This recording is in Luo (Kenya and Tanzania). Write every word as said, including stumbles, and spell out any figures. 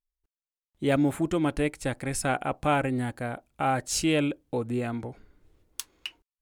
Yamo futo matek chakre saa apar nyaka aachiel odhiambo.